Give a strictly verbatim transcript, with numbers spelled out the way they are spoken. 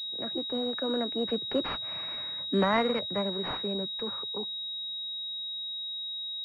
nog niet tegengekomen op YouTube Kids. Maar daarvoor schenen toch ook